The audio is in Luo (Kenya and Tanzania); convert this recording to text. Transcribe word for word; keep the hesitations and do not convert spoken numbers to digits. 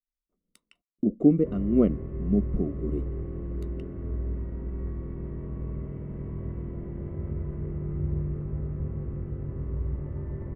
Okombe ang'wen mopogore.